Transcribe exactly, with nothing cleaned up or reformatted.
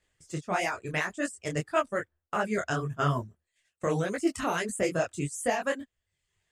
to try out your mattress in the comfort of your own home. For a limited time, save up to seven